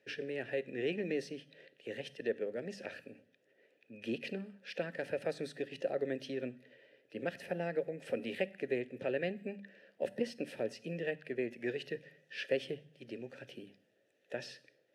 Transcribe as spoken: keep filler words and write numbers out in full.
Mehrheiten regelmäßig die Rechte der Bürger missachten. Gegner starker Verfassungsgerichte argumentieren, die Machtverlagerung von direkt gewählten Parlamenten auf bestenfalls indirekt gewählte Gerichte schwäche die Demokratie. Das